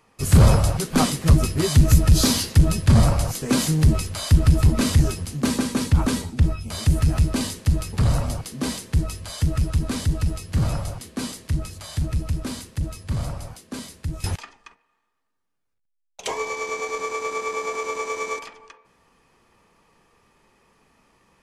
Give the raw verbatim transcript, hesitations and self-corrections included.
Hip-hop becomes a business. Stay tuned. It's gonna be good.